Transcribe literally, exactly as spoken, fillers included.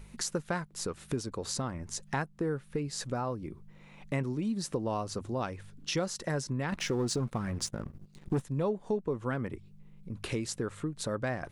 takes the facts of physical science at their face value and leaves the laws of life just as naturalism finds them, with no hope of remedy in case their fruits are bad.